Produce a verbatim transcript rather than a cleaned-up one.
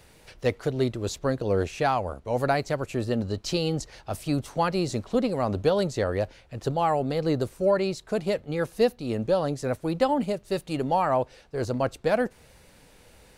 that could lead to a sprinkle or a shower. Overnight temperatures into the teens, a few twenties, including around the Billings area. And tomorrow, mainly the forties, could hit near fifty in Billings. And if we don't hit fifty tomorrow, there's a much better